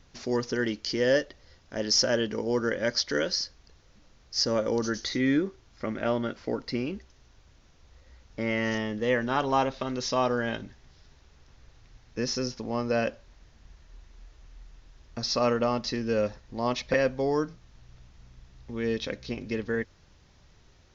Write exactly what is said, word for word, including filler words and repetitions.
four thirty kit, I decided to order extras. So I ordered two from Element fourteen, and they are not a lot of fun to solder in. This is the one that I soldered onto the launch pad board, which I can't get a very